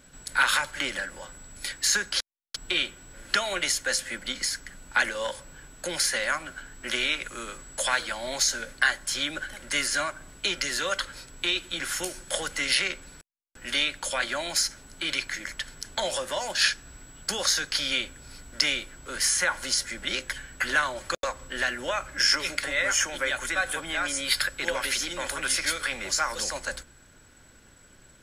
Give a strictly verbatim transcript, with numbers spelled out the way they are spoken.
à rappeler la loi. Ce qui est dans l'espace public, alors, concerne les euh, croyances intimes des uns et des autres, et il faut protéger les croyances et les cultes. En revanche, pour ce qui est des euh, services publics, là encore, la loi, je vous propose, on va écouter le Premier ministre Édouard Philippe en train de s'exprimer. Pardon.